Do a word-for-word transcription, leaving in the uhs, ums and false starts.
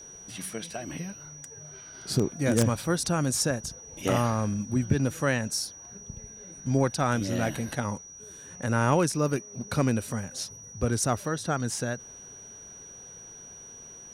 Is your first time here? So yeah, yeah, it's my first time in Sète. Yeah. Um, we've been to France more times yeah. than I can count, and I always love it coming to France. But it's our first time in Sète.